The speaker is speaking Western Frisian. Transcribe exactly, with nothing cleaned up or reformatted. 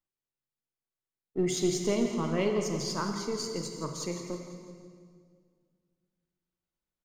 Uw systeem fan regels en sanksjes is trochsichtich.